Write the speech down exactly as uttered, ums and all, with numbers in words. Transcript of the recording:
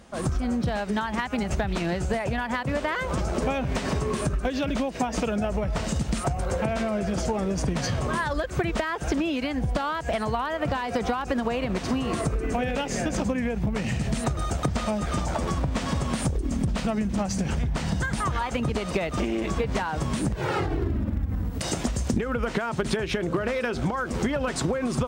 A tinge of not happiness from you. Is that you're not happy with that? Well, I usually go faster than that, but I don't know, it's just one of those things. Wow, it looks pretty fast to me. You didn't stop, and a lot of the guys are dropping the weight in between. Oh yeah, that's that's a pretty good for me. Uh, dropping faster. Well, I think you did good. Good job. New to the competition, Grenada's Mark Felix wins the